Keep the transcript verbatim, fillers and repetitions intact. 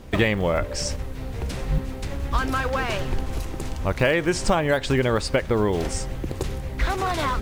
the game works. On my way. Okay, this time you're actually going to respect the rules. Come on out.